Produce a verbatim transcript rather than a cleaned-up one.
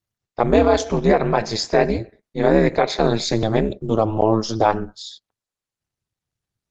També va estudiar magisteri i va dedicar-se a l'ensenyament durant molts d'anys.